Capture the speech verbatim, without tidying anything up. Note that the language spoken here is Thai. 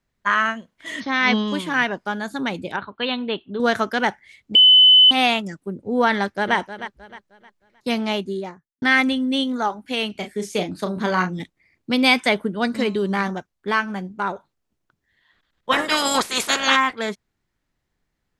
ตั้งใช่อืมผู้ชายแบบตอนนั้นสมัยเด็กอะเขาก็ยังเด็กด้วยเขาก็แบบแห้งอะคุณอ้วนแล้วก็แบบยังไงดีอะหน้านิ่งๆร้องเพลงแต่คือเสียงทรงพลังอะไม่แน่ใจคุณอ้วนอืเคยดูนางแบบมร่างนั้นเปล่าอ้วนดูซีซั่นแรกเลย